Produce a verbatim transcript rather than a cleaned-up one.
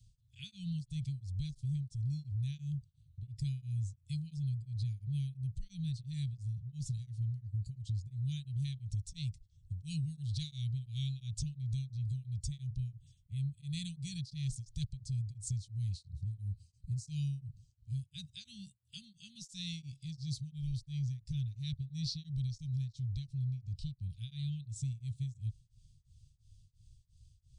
I almost think it was best for him to leave now because it wasn't a good job. Now, the problem that you have is that most of the African-American coaches, they wind up having to take the worst job, you know, a la Tony Dungy going to Tampa, and, and they don't get a chance to step into a good situation, you know. And so, uh, I, I don't, I'm, I'm going to say it's just one of those things that kind of happened this year, but it's something that you definitely need to keep an eye on to see if it's, uh,